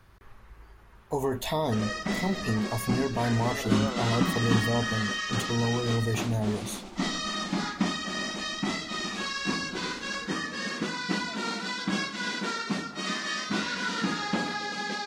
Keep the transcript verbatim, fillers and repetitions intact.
Over time, clumping of nearby marshland allowed for their development into lower elevation areas.